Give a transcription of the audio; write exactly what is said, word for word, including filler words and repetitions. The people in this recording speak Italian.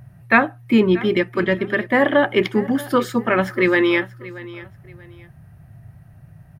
Tieni i piedi appoggiati per terra e il tuo busto sopra la scrivania.